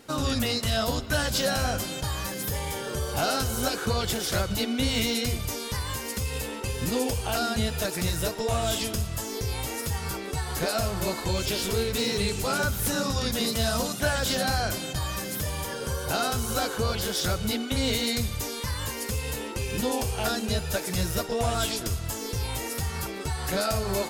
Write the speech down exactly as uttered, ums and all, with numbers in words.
Целуй меня, удача, а захочешь обними. Ну, а не так не заплачу. Кого хочешь выбери, поцелуй меня, удача, а захочешь обними. Ну, а не так не заплачу. Кого